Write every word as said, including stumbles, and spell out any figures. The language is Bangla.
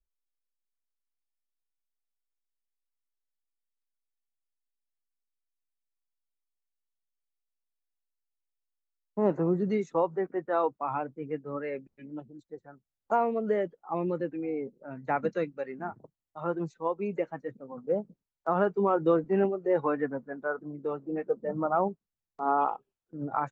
হ্যাঁ, তুমি যদি সব দেখতে চাও পাহাড় থেকে ধরে বিভিন্ন হিল স্টেশন, তা আমার মধ্যে আমার মধ্যে তুমি আহ, যাবে তো একবারই না, তাহলে তুমি সবই দেখার চেষ্টা করবে। তাহলে তোমার দশ দিনের মধ্যে হয়ে যাবে প্ল্যানটা। তুমি দশ দিনের একটা প্ল্যান বানাও। আহ উম,